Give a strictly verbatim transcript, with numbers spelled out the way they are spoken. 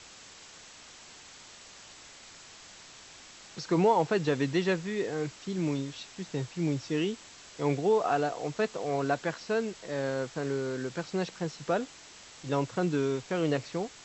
Parce que moi, en fait, j'avais déjà vu un film ou une- je sais plus, c'était un film ou une série. Et en gros, à la, en fait, on, la personne, euh, enfin le, le personnage principal, il est en train de faire une action.